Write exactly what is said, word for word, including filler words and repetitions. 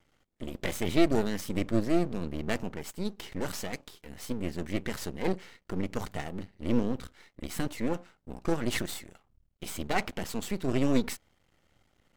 Les passagers doivent ainsi déposer dans des bacs en plastique leurs sacs, ainsi que des objets personnels comme les portables, les montres, les ceintures ou encore les chaussures. Et ces bacs passent ensuite au rayon X.